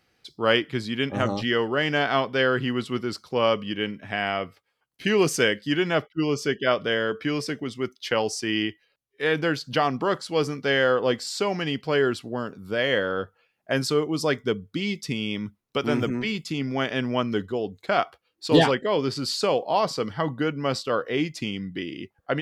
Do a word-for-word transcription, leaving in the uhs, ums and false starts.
right? Because you didn't uh-huh. have Gio Reyna out there. He was with his club. You didn't have Pulisic. You didn't have Pulisic out there. Pulisic was with Chelsea. And there's John Brooks wasn't there. Like, so many players weren't there. And so it was like the B team, but then mm-hmm. the B team went and won the Gold Cup. So yeah. I was like, oh, this is so awesome. How good must our A team be? I mean,